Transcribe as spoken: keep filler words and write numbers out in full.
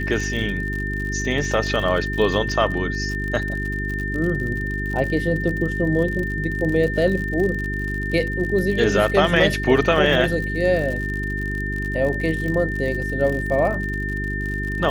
Fica assim, sensacional, a explosão de sabores. Uhum. Aqui a gente gosta muito de comer até ele puro. Que, inclusive, exatamente, puro também é. Aqui é. É o queijo de manteiga, você já ouviu falar?